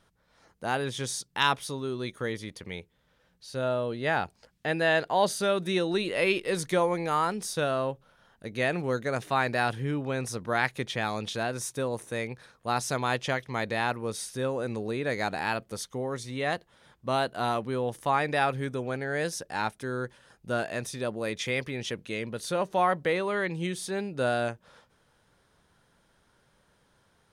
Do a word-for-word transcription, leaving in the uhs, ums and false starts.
That is just absolutely crazy to me. So, yeah. And then also the Elite Eight is going on. So, again, we're going to find out who wins the bracket challenge. That is still a thing. Last time I checked, my dad was still in the lead. I got to add up the scores yet. But uh, we will find out who the winner is after the N C double A championship game. But so far, Baylor and Houston, the